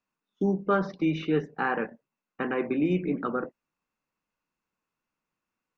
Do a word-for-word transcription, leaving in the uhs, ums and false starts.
superstitious Arab, and I believe in our